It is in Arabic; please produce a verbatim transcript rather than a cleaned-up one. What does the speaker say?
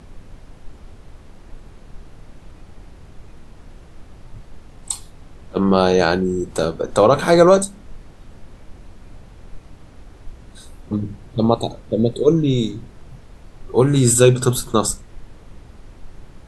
اما يعني انت انت وراك حاجه دلوقتي؟ لما لما تقول لي قول لي ازاي بتبسط نفسك.